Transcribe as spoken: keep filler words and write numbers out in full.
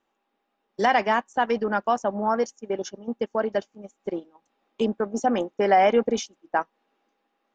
La ragazza vede una cosa muoversi velocemente fuori dal finestrino e improvvisamente l'aereo precipita.